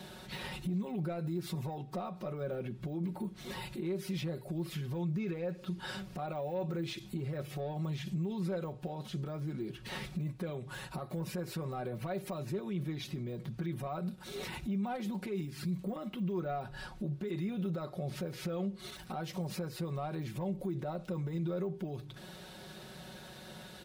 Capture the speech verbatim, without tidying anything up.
E no lugar disso voltar para o erário público, esses recursos vão direto para obras e reformas nos aeroportos brasileiros. Então, a concessionária vai fazer o investimento privado e, mais do que isso, enquanto durar o período da concessão, as concessionárias vão cuidar também do aeroporto.